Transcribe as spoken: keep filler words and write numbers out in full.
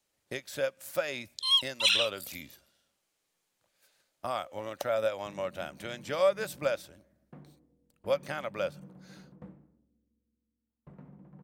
except faith in the blood of Jesus. All right, we're going to try that one more time. To enjoy this blessing, what kind of blessing?